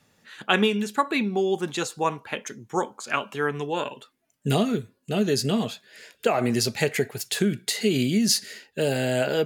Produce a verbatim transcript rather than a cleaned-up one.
I mean, there's probably more than just one Patrick Brooks out there in the world. No, no, there's not. I mean, there's a Patrick with two T's, uh,